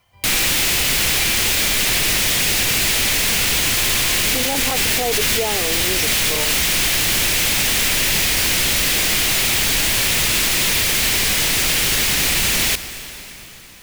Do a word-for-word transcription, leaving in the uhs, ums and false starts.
She learned how to play the piano in music school.